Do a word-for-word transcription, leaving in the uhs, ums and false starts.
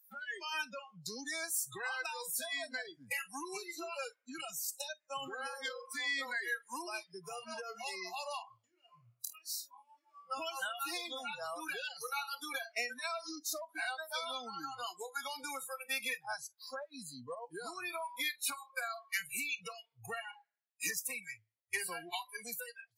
Draymond don't do this. Grab your teammate. If Rudy, you done, you done stepped on grab your teammate. If Rudy, like the W W E. Hold on. Push the team. We're not going to do that. And now you choking out. Absolutely. No, no, no. What we're going to do is from the beginning. That's crazy, bro. Yeah. Rudy don't get choked out if he don't grab his teammate. Is so, can we say that?